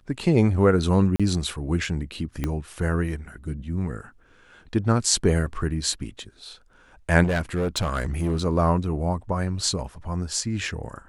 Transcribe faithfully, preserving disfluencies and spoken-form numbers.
The king, who had his own reasons for wishing to keep the old fairy in a good humor, did not spare pretty speeches, and after a time he was allowed to walk by himself upon the seashore.